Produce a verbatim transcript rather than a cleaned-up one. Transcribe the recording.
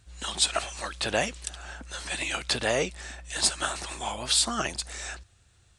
Notes and homework today. The video today is about the law of sines.